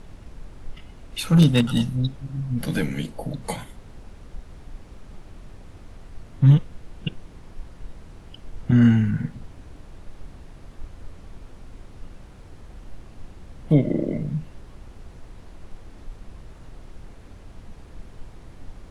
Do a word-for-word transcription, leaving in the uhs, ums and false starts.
一人でディズニーランドでも行こうか。んうん。おう。